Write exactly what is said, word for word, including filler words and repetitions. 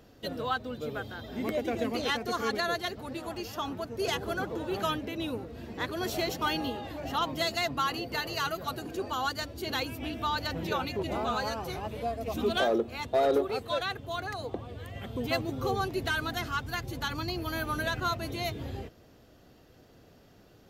ধোয়া তুলছি পাতা। এত হাজার হাজার কোটি কোটি সম্পত্তি এখনো টু বি কন্টিনিউ, এখনো শেষ হয়নি। সব জায়গায় বাড়ি টাড়ি আরো কত কিছু পাওয়া যাচ্ছে, রাইস মিল পাওয়া যাচ্ছে, অনেক কিছু পাওয়া যাচ্ছে। সুতরাং এত চুরি করার পরেও যে মুখ্যমন্ত্রী তার মাথায় হাত রাখছে, তার মানেই মনে মনে রাখা হবে যে